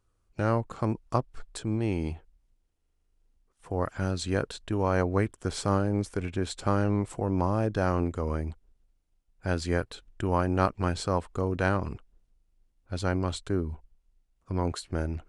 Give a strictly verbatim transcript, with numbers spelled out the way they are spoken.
Now come up to me, for as yet do I await the signs that it is time for my down-going. As yet do I not myself go down, as I must do amongst men.